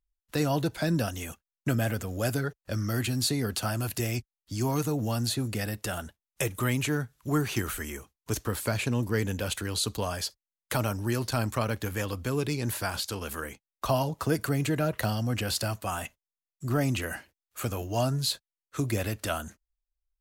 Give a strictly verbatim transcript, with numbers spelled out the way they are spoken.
They all depend on you. No matter the weather, emergency, or time of day, you're the ones who get it done. At Grainger, we're here for you with professional-grade industrial supplies. Count on real-time product availability and fast delivery. Call, click Grainger dot com, or just stop by. Grainger, for the ones who get it done.